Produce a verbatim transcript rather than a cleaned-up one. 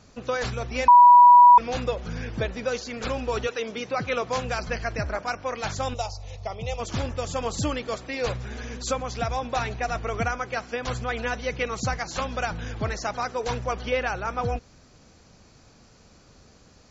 es lo tiene el mundo, perdido y sin rumbo. Yo te invito a que lo pongas, déjate atrapar por las ondas. Caminemos juntos, somos únicos, tío. Somos la bomba, en cada programa que hacemos no hay nadie que nos haga sombra. Pones a Paco o a un cualquiera, Lama o a un...